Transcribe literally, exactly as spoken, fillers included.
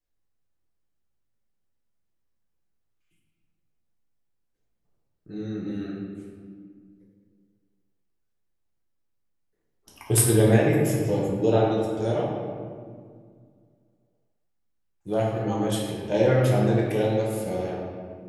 امم قسم جمالي في الق- في الدور عندنا في القاهرة. لا احنا ما عندناش كده تقريبا، مش عندنا الكلام ده في